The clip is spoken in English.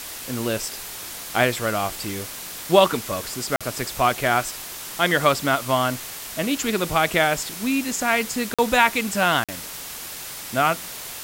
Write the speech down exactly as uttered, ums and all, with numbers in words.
in the list I just read off to you. Welcome, folks, to the SmackDown six podcast. I'm your host, Matt Vaughn, and each week of the podcast, we decide to go back in time. Not